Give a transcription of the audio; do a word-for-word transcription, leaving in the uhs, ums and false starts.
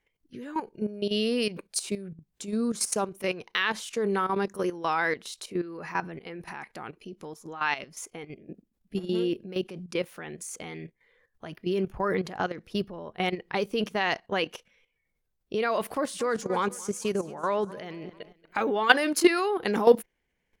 You don't need to do something astronomically large to have an impact on people's lives and be mm-hmm. make a difference and like be important to other people. And I think that like, you know, of course George wants to see the world and I want him to, and hope